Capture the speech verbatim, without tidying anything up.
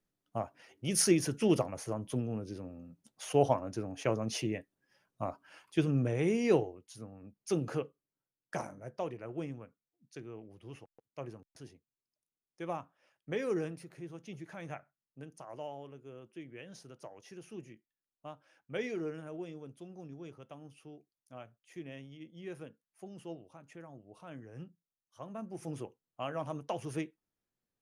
啊，一次一次助长了实际上中共的这种说谎的这种嚣张气焰，啊，就是没有这种政客敢来到底来问一问这个五毒所到底怎么事情，对吧？没有人就可以说进去看一看，能找到那个最原始的早期的数据啊，没有人来问一问中共你为何当初啊去年一一月份封锁武汉，却让武汉人航班不封锁啊，让他们到处飞。